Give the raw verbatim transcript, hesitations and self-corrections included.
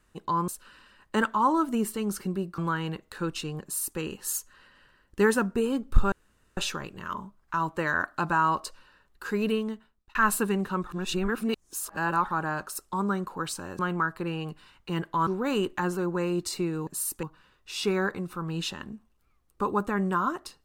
on, and all of these things can be online coaching space. There's a big push right now out there about creating passive income products, online courses, online marketing, and on rate as a way to share information. But what they're not